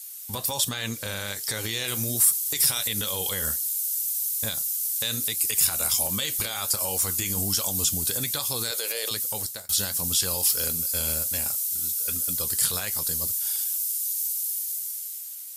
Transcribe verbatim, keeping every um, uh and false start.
wat was mijn uh, carrière move? Ik ga in de O R. Ja. En ik, ik ga daar gewoon mee praten over dingen hoe ze anders moeten. En ik dacht altijd redelijk overtuigd te zijn van mezelf. En, uh, nou ja, en, en dat ik gelijk had in wat...